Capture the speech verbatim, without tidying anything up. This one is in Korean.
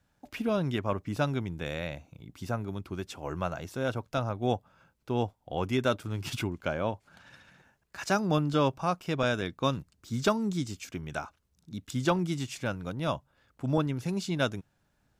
필요한 게 바로 비상금인데 이 비상금은 도대체 얼마나 있어야 적당하고 또 어디에다 두는 게 좋을까요? 가장 먼저 파악해 봐야 될 건 비정기 지출입니다. 이 비정기 지출이라는 건요, 부모님 생신이라든가